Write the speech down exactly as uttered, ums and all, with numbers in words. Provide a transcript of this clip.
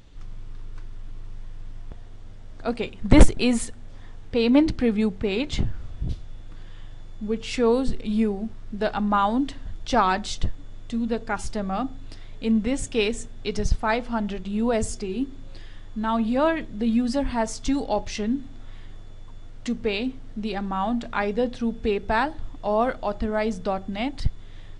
Okay, this is payment preview page, which shows you the amount charged to the customer. In this case it is five hundred U S D. Now here the user has two options to pay the amount, either through PayPal or authorize dot net.